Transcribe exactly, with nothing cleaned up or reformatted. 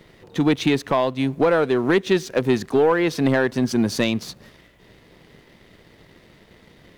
to which he has called you? What are the riches of his glorious inheritance in the saints?